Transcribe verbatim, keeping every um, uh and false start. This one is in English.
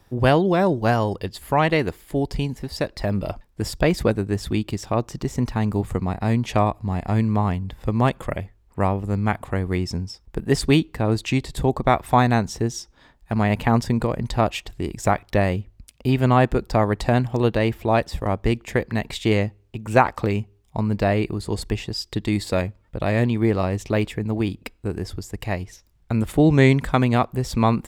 Well, well, well, it's Friday the fourteenth of September. The space weather this week is hard to disentangle from my own chart, my own mind, for micro rather than macro reasons. But this week I was due to talk about finances, and my accountant got in touch to the exact day. Eve and I booked our return holiday flights for our big trip next year, exactly on the day it was auspicious to do so, but I only realised later in the week that this was the case. And the full moon coming up this month